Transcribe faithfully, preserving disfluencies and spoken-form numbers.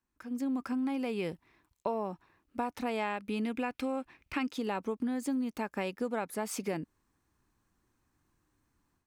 मोखांजों मोखां नायलायो। अ, बाथ्राया बेनोब्लाथ' थांखि लाब्रबनो जोंनि थाखाय गोब्राब जासिगोन।